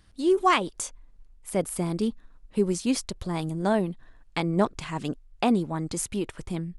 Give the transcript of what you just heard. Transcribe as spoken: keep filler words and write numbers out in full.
"You wait," said Sandy, who was used to playing alone and not to having anyone dispute with him.